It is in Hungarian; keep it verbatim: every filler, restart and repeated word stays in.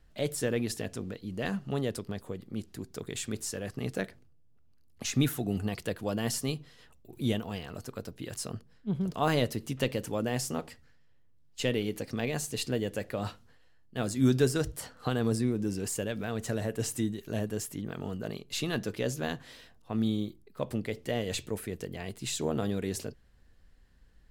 Egyszer regisztráltok be ide, mondjátok meg, hogy mit tudtok és mit szeretnétek, és mi fogunk nektek vadászni ilyen ajánlatokat a piacon. Uh-huh. Tehát ahelyett, hogy titeket vadásznak, cseréljétek meg ezt, és legyetek a, ne az üldözött, hanem az üldöző szerepben, hogyha lehet ezt így, lehet ezt így megmondani. És innentől kezdve, ha mi kapunk egy teljes profilt egy í té-sról, nagyon részlet,